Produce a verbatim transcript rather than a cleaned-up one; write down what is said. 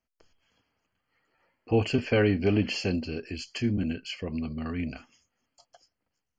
Portaferry village centre is two minutes from the marina.